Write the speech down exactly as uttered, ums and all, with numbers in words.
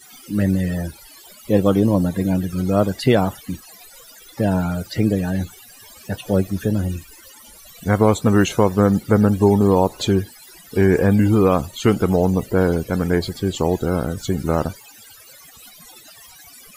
Men øh, jeg kan godt indrømme, at dengang det blev lørdag til aften, der tænker jeg, jeg tror ikke, vi finder hende. Jeg var også nervøs for, hvad, hvad man vågnede op til øh, af nyheder søndag morgen, da, da man lagde sig til at sove der sent lørdag.